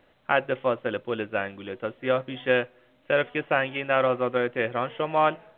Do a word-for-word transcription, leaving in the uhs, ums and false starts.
حد فاصل پل زنگوله تا سیاهپیشه، ترافیک سنگین در آزادراه تهران شمال